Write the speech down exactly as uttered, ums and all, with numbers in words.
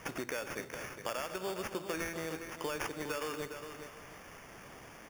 Порадовал выступлением классный внедорожник?